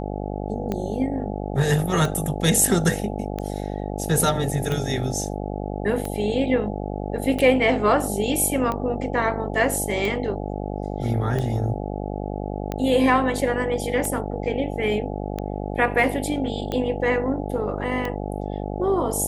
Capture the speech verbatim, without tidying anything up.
Menino, Pronto, tu pensando aí. Os pensamentos intrusivos. meu filho, eu fiquei nervosíssima com o que estava acontecendo. Imagino. E realmente era na minha direção, porque ele veio para perto de mim e me perguntou: é, moça,